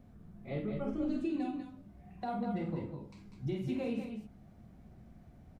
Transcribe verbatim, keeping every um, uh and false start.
এরপর প্রশ্নবোধক চিহ্ন, তারপর দেখো জেসিকা